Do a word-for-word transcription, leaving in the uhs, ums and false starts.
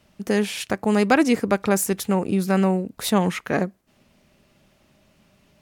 też taką najbardziej chyba klasyczną i uznaną książkę